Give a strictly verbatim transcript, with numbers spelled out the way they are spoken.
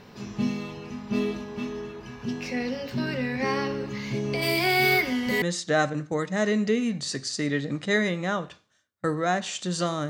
Miss Davenport had indeed succeeded in carrying out her rash design.